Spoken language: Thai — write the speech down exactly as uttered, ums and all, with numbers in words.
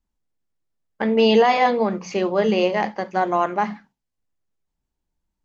มันมีไร่องุ่นซิลเวอร์เลคอะแต่ละร้อนปะ